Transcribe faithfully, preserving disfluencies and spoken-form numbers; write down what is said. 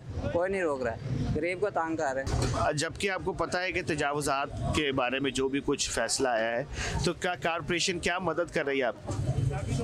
कोई नहीं रोक रहा है, गरीब को तंग कर रहे हैं। जबकि आपको पता है कि तजावुज़ात के बारे में जो भी कुछ फैसला आया है, तो क्या कॉर्पोरेशन क्या मदद कर रही है आपको?